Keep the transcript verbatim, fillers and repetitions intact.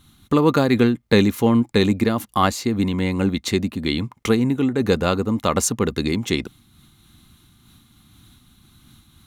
വിപ്ലവകാരികൾ telephone, telegraph ആശയവിനിമയങ്ങൾ വിച്ഛേദിക്കുകയും ട്രെയിനുകളുടെ ഗതാഗതം തടസ്സപ്പെടുത്തുകയും ചെയ്തു.